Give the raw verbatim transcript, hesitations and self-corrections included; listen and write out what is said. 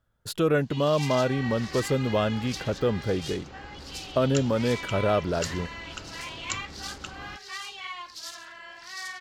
રેસ્ટોરન્ટમાં મારી મનપસંદ વાનગી ખતમ થઈ ગઈ અને મને ખરાબ લાગ્યું.